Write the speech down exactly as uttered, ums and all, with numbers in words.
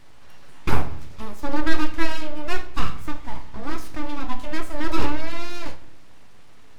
その場で会員になって即お申し込みができますので